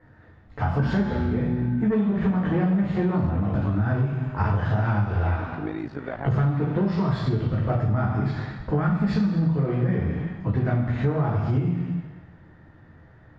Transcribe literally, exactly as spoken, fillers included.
Καθώς έτρωγε, είδε λίγο πιο μακριά μια χελώνα να περνάει αργά-αργά. Του φάνηκε τόσο αστείο το περπάτημά της που άρχισε να την κοροϊδεύει ότι ήταν πιο αργή